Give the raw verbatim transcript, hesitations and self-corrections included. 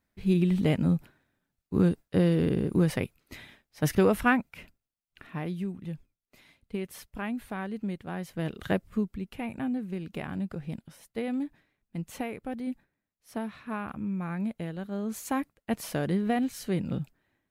hele landet U S A. Så skriver Frank: Hej Julie. Det er et sprængfarligt midtvejsvalg. Republikanerne vil gerne gå hen og stemme, men taber de, så har mange allerede sagt, at så er det valgsvindel.